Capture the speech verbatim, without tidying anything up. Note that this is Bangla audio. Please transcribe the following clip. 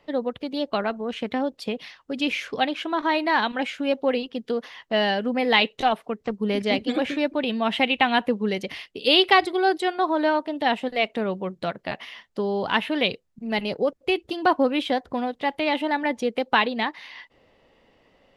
রোবটকে দিয়ে করাবো সেটা হচ্ছে ওই যে শু- অনেক সময় হয় না আমরা শুয়ে পড়ি কিন্তু রুমের লাইটটা অফ করতে ভুলে যায়, কিংবা শুয়ে পড়ি মশারি টাঙাতে ভুলে যায়। তো এই কাজগুলোর জন্য হলেও কিন্তু আসলে একটা রোবট দরকার। তো আসলে মানে অতীত কিংবা ভবিষ্যৎ কোনোটাতেই আসলে আমরা যেতে পারি না।